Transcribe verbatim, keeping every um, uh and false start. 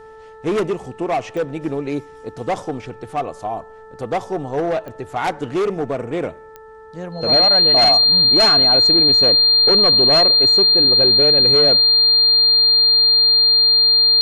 هي دي الخطوره. عشان كده بنيجي نقول ايه؟ التضخم مش ارتفاع الاسعار، التضخم هو ارتفاعات غير مبرره غير مبرره للاسف. آه. يعني على سبيل المثال قلنا الدولار، الست الغلبانه اللي هي